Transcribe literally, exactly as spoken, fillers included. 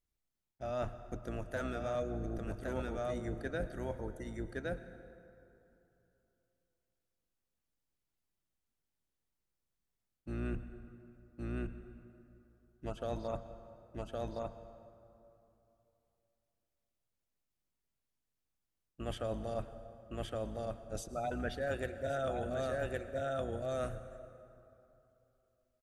اه كنت مهتم بقى كنت وبتروح مهتم بقى وتيجي وكده. وبتروح وتيجي وكده. امم. امم. ما شاء الله. ما شاء الله. ما شاء الله. ما شاء الله، بس مع المشاغل بقى مع واه المشاغل بقى واه